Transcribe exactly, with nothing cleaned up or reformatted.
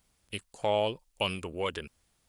A call on the warden.